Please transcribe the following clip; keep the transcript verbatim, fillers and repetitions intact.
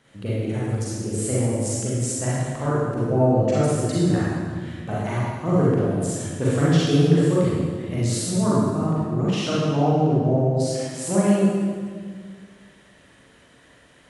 Again, you have to see the assailants against that part of the wall entrusted to them. But at other points, the French gained a footing and swarmed up, rushed up along the walls, slaying